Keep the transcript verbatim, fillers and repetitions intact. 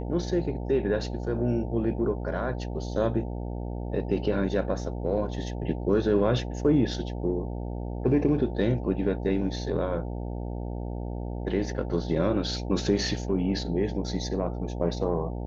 Não sei o que que teve, acho que foi algum rolê burocrático, sabe? É, ter que arranjar passaporte, esse tipo de coisa. Eu acho que foi isso, tipo, também tem muito tempo, eu devia ter aí uns, sei lá, treze, quatorze anos. Não sei se foi isso mesmo, ou se, sei lá, meus pais só